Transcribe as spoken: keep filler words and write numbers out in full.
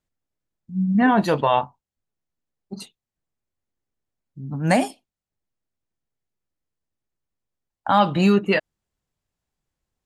Ne acaba? Hiç- Ne? Aa, beauty.